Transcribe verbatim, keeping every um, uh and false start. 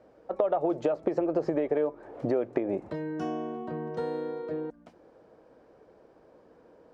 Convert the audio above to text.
ਤੁਹਾਡਾ ਹੋ ਜਸਪ੍ਰੀਤ ਸਿੰਘ, ਤੁਸੀਂ ਦੇਖ ਰਹੇ ਹੋ ਜੋਤ ਟੀਵੀ।